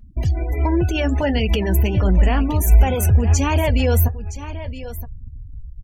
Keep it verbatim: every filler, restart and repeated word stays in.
Un tiempo en el que nos encontramos para escuchar a Dios.